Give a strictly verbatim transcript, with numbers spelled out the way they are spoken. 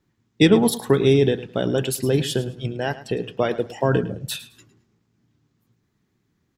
It was created by legislation enacted by the Parliament.